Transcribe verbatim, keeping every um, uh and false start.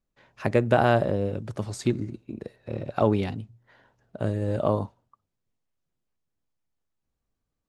حاجات بقى آه، بتفاصيل آه، قوي يعني. اه آه.